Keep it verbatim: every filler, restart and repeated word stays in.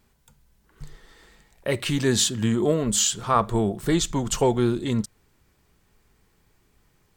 Achilles Lyons har på Facebook trukket en